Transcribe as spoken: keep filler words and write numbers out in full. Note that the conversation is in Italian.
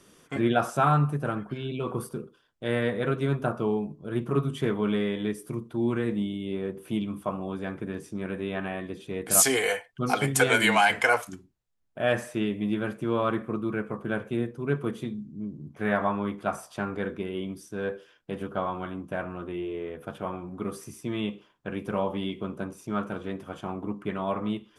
rilassante, tranquillo, costru- eh, ero diventato, riproducevo le, le strutture di eh, film famosi, anche del Signore degli Anelli, eccetera, Sì, con, con i miei all'interno di amici. Minecraft. Eh sì, mi divertivo a riprodurre proprio le architetture, poi ci mh, creavamo i classici Hunger Games eh, e giocavamo all'interno dei... facevamo grossissimi ritrovi con tantissima altra gente, facevamo gruppi enormi